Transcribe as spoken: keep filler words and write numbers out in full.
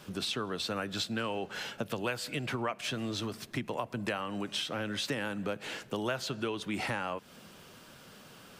the service, and I just know that the less interruptions with people up and down, which I understand, but the less of those we have,